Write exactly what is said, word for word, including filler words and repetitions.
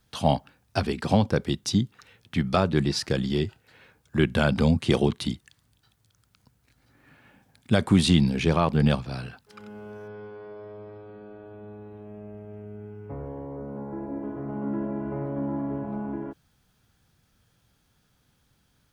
montrant avec grand appétit, du bas de l'escalier, le dindon qui rôtit. La cousine, Gérard de Nerval.